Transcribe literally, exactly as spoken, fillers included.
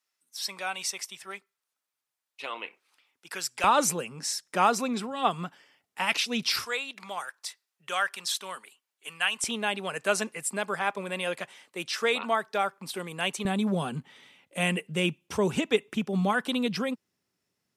Singani sixty-three? Tell me. Because Gosling's, Gosling's Rum actually trademarked Dark and Stormy in nineteen ninety-one. It doesn't, it's never happened with any other kind. They trademarked wow. Dark and Stormy in nineteen ninety-one, and they prohibit people marketing a drink